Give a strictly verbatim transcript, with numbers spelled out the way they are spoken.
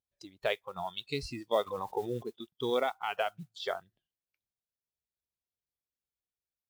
attività economiche si svolgono comunque tuttora ad Abidjan.